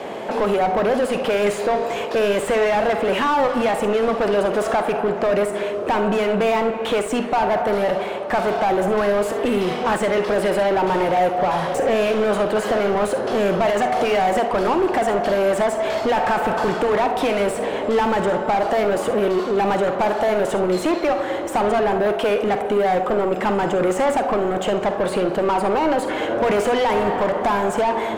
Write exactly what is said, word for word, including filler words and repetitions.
acogida por ellos y que esto eh, se vea reflejado y asimismo pues los otros caficultores también vean que sí paga tener cafetales nuevos y hacer el proceso de la manera adecuada. Eh, nosotros tenemos eh, varias actividades económicas, entre esas la caficultura, quien es la mayor parte de nuestro, la mayor parte de nuestro municipio. Estamos hablando de que la actividad económica mayor es esa, con un ochenta por ciento más o menos, por eso la importancia